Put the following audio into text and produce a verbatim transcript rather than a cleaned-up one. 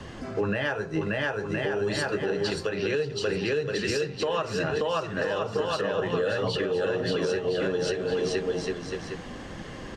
O nerd, o nerd, o nerd, o estudante brilhante, brilhante, ele se torna, torna, torna, brilhante,